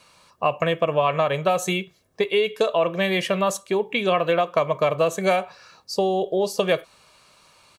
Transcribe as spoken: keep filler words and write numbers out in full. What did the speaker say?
ਆਪਣੇ ਪਰਿਵਾਰ ਨਾਲ ਰਹਿੰਦਾ ਸੀ ਤੇ ਇਹ ਇੱਕ ਆਰਗੇਨਾਈਜੇਸ਼ਨ ਦਾ ਸਿਕਿਉਰਿਟੀ ਗਾਰਡ ਜਿਹੜਾ ਕੰਮ ਕਰਦਾ ਸੀਗਾ। ਸੋ ਉਸ ਵਿਅਕਤੀ